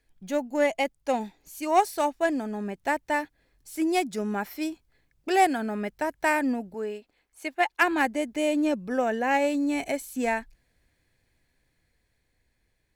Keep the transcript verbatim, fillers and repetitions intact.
Dzogoe etɔ̃ siwo sɔ ƒe nɔnɔmetata si nye dzomafi kple nɔnɔmetata nogoe si ƒe amadede nye blɔ lae nye esia.